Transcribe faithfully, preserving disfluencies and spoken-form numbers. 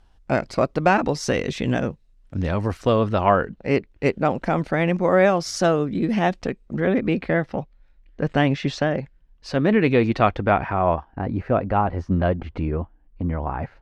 That's what the Bible says, you know. The overflow of the heart. It it don't come from anywhere else, so you have to really be careful the things you say. So a minute ago, you talked about how uh, you feel like God has nudged you in your life.